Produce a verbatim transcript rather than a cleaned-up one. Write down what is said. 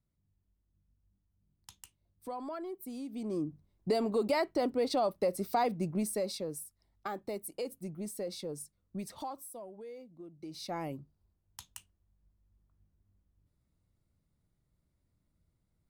From morning till evening, dem go get temperature of thirty-five degrees Celsius and thirty-eight degrees Celsius with hot sun wey go dey shine.